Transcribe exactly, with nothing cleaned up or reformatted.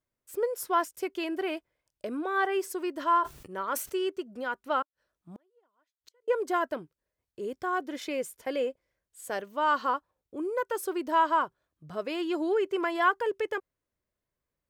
अस्मिन् स्वास्थ्यकेन्द्रे M R ऐ सुविधा नास्ति इति ज्ञात्वा मयि आश्चर्यं जातम्। एतादृशे स्थले सर्वाः उन्नतसुविधाः भवेयुः इति मया कल्पितम्।